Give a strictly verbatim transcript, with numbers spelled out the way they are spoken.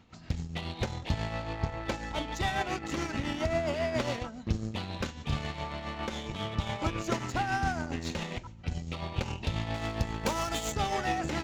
I'm gentle to the end. Put your touch on a soul as a